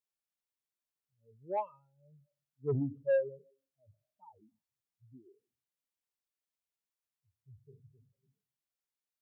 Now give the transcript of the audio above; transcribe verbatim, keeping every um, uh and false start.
Why would he call it a fight good?